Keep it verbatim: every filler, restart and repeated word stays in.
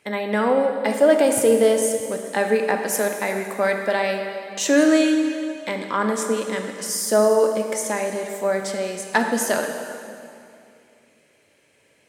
And I know, I feel like I say this with every episode I record, but I truly and honestly am so excited for today's episode.